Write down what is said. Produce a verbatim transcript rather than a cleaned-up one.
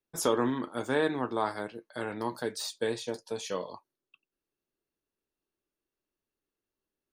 Is orm a bheith nuair láthair ar an ócáid spéisialta seo.